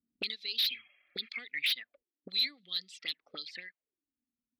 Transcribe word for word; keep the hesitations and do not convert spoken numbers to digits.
Innovation in partnership. We're one step closer